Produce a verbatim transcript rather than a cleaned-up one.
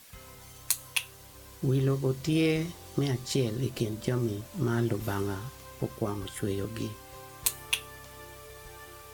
Wilo tye me acel I kin jami ma Lubanga okwamo cweyogi.